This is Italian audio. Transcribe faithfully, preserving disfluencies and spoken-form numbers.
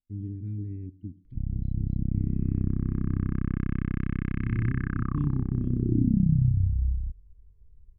in generale tutta, nel senso che le cose che vanno